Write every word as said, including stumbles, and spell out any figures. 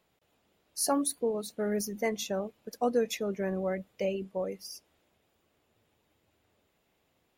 Some schools were residential, but other children were day boys.